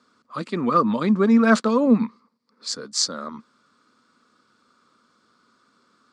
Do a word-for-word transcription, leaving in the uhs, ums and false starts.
"I can well mind when he left home," said Sam.